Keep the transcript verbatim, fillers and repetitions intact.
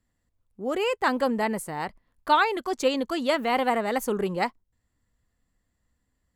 ஒரே தங்கம் தான சார், காயினுக்கும் செயினுக்கும் ஏன் வேற வேற வெல சொல்றீங்க?